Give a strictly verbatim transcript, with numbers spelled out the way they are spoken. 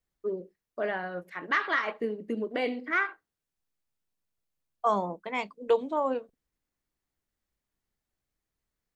ừ, gọi là phản bác lại từ từ một bên khác. Ờ, cái này cũng đúng thôi.